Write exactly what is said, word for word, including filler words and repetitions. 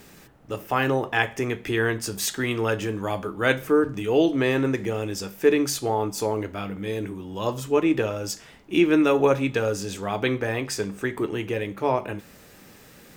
The final acting appearance of screen legend Robert Redford, The Old Man and the Gun, is a fitting swan song about a man who loves what he does, even though what he does is robbing banks and frequently getting caught and